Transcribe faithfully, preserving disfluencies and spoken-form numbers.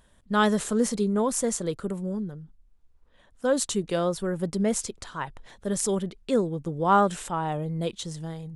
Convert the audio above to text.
Neither Felicity nor Cecily could have worn them. Those two girls were of a domestic type that assorted ill with the wildfire in nature's vein.